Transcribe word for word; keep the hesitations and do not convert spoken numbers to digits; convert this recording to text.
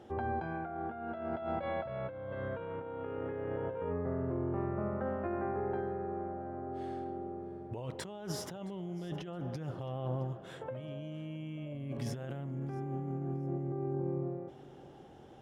با تو از تموم جاده ها میگذرم،